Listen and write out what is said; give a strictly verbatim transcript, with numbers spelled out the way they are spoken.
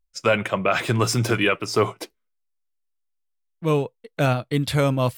then come back and listen to the episode. Well, uh, in terms of